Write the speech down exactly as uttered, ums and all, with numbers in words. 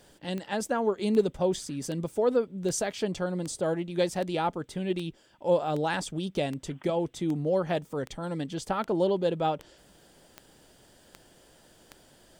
And as now we're into the postseason, before the, the section tournament started, you guys had the opportunity uh, last weekend to go to Moorhead for a tournament. Just talk a little bit about